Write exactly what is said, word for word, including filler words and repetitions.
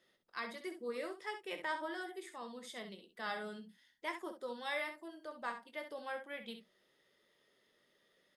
আর যদি হয়েও থাকে তাহলে আর কি সমস্যা নেই, কারণ দেখো তোমার এখন তো বাকিটা তোমার উপরে